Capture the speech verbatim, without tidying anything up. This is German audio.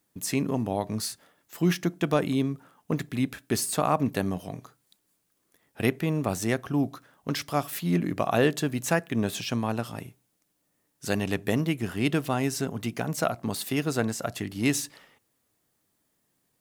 um zehn Uhr morgens, frühstückte bei ihm und blieb bis zur Abenddämmerung. Repin war sehr klug und sprach viel über alte wie zeitgenössische Malerei. Seine lebendige Redeweise und die ganze Atmosphäre seines Ateliers